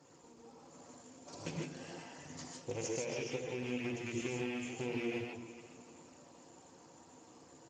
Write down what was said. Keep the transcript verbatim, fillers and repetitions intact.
Расскажи какую-нибудь веселую историю.